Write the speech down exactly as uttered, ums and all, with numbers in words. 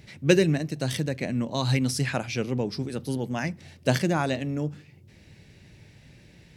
بدل ما انت تاخدها كانه اه هي نصيحه رح جربها وشوف اذا بتزبط معي، تاخدها على انه